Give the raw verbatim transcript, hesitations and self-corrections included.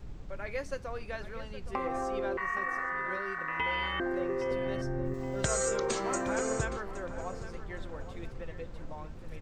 But I guess that's all you guys really need to see about this. That's really the main things to this. There's also, I don't remember if there are bosses in Gears of War two. It's been a bit too long for me